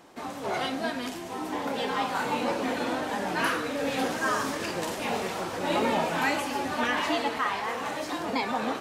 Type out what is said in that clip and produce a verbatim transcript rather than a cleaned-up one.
เป็นเพื่อนไหมไม่สิมาที่จะถ่ายไหนบอก